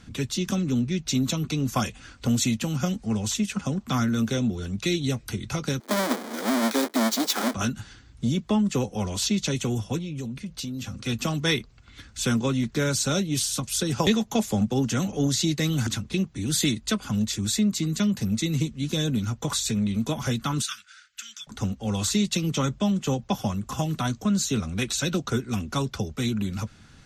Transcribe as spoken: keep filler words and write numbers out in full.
嘅資金用於戰爭經費，同時仲向俄羅斯出口大量嘅無人機以及其他嘅多能兩用嘅電子產品，以幫助俄羅斯製造可以用於戰場嘅裝備。上個月嘅十一月十四號，美國國防部長奧斯汀係曾經表示，執行朝鮮戰爭停戰協議嘅聯合國成員國係擔心中國同俄羅斯正在幫助北韓擴大軍事能力，使到佢能夠逃避聯合。